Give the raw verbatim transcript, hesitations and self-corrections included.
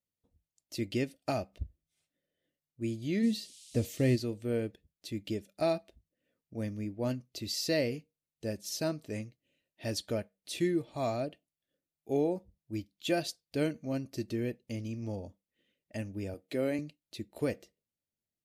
to give up. We use the phrasal verb to give up when we want to say that something has got too hard, or we just don't want to do it anymore and we are going to quit.